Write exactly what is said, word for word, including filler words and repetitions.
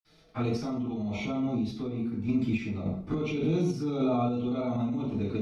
Alexandru Moșanu, istoric din Chișinău. Procedez la alăturarea mai mult decât